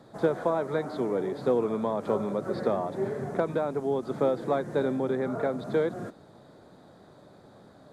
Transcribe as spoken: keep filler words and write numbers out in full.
To five lengths already, stolen a march on them at the start. Come down towards the first flight, then and Mudahim comes to it.